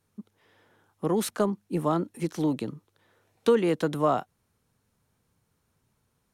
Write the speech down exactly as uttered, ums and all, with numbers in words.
русском Иван Ветлугин. То ли это два